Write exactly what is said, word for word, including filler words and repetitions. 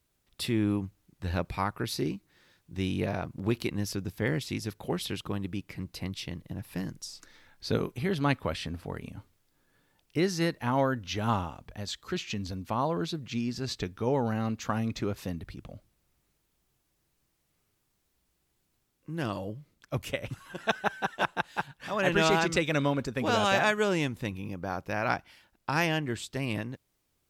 to the hypocrisy, the uh, wickedness of the Pharisees, of course there's going to be contention and offense. So here's my question for you. Is it our job as Christians and followers of Jesus to go around trying to offend people? No. Okay. I, I appreciate know, you taking a moment to think well, about that. Well, I, I really am thinking about that. I I understand